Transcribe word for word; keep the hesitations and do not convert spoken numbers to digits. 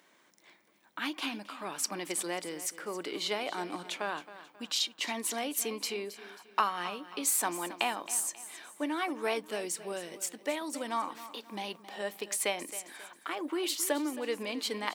I came across one of his letters called J'ai un autre, which translates into I is someone else. When I read those words, the bells went off. It made perfect sense. I wish someone would have mentioned that